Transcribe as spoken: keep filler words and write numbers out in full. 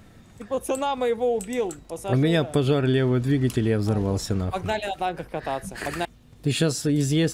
Ты пацана моего убил, пассажира. У меня пожар левого двигателя, я взорвался нахуй. Погнали на танках кататься. Погнали. Ты сейчас изъезд